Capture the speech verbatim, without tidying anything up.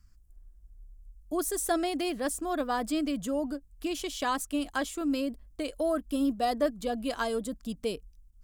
उस समें दे रसमो रवाजें दे जोग, किश शासकें अश्वमेध ते होर केईं वैदक यज्ञ आयोजत कीते।